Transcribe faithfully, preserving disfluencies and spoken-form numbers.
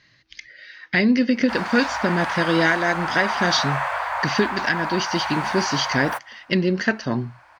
Eingewickelt im Polstermaterial lagen drei Flaschen, gefüllt mit einer durchsichtigen Flüssigkeit, in dem Karton.